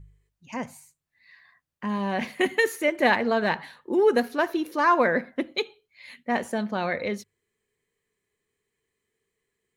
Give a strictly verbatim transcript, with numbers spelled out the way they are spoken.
Yes. Uh, Cinta, I love that. Ooh, the fluffy flower. That sunflower is